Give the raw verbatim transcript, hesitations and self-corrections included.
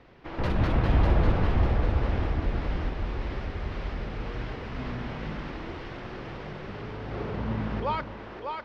Block, block.